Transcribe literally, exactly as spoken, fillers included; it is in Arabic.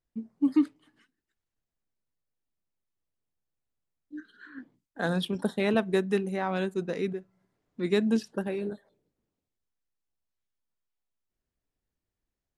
انا مش متخيله بجد اللي هي عملته ده، ايه ده؟ بجد مش متخيله.